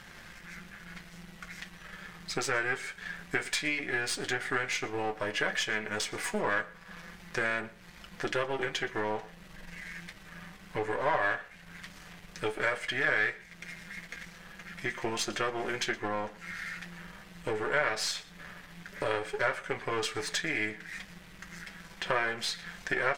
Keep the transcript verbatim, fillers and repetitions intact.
So that if, if t is a differentiable bijection as before, then the double integral over r of f dA equals the double integral over s of f composed with t times the f